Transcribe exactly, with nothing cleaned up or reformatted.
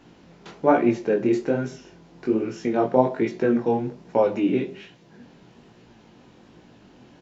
What IS The distance to Singapore Christian Home For The Aged